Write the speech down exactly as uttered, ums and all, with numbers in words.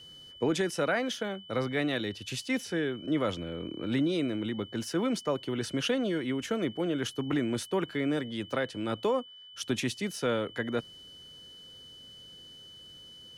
Получается, раньше разгоняли эти частицы, неважно, линейным либо кольцевым, сталкивали с мишенью, и ученые поняли, что, блин, мы столько энергии тратим на то, что частица, когда